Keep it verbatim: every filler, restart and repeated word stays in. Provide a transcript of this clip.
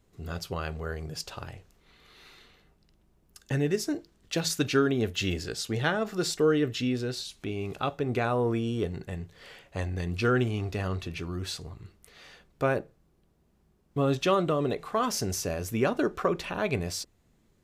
And that's why I'm wearing this tie. And it isn't just the journey of Jesus. We have the story of Jesus being up in Galilee and, and, and then journeying down to Jerusalem. But, well, as John Dominic Crossan says, the other protagonists